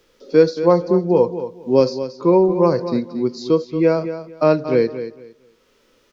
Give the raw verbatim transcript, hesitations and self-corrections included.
First writing work was co-writing with Sophia Aldred.